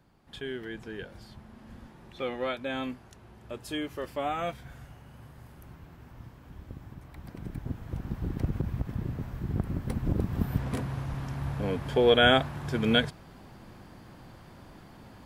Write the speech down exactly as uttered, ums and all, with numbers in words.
Two reads a yes. So we'll write down a two for five. We'll pull it out to the next.